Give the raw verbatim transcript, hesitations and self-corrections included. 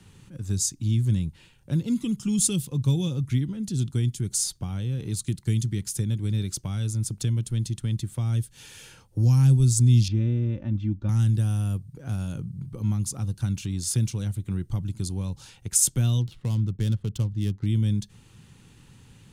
this evening. An inconclusive AGOA agreement, is it going to expire? Is it going to be extended when it expires in September twenty twenty-five? Why was Niger and Uganda, uh, amongst other countries, Central African Republic as well, expelled from the benefit of the agreement?